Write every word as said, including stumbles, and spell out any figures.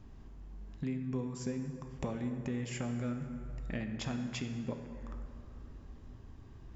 Lim Bo Seng, Paulin Tay Straughan and Chan Chin Bock.